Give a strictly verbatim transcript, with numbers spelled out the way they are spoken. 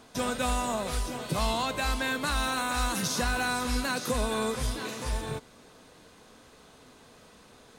جدا تا دم محشرم نکن